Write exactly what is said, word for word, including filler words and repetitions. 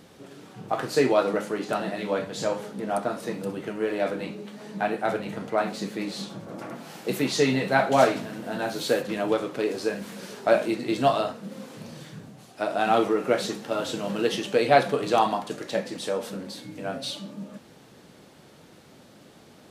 I can see why the referee's done it anyway myself. You know, I don't think that we can really have any have any complaints if he's if he's seen it that way. And, and as I said, you know, whether Peter's then uh, he's not a, a an over aggressive person or malicious, but he has put his arm up to protect himself, and you know, it's